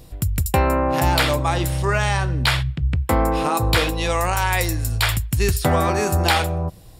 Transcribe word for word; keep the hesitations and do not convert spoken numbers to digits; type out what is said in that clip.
Hello my friend, open your eyes, this world is not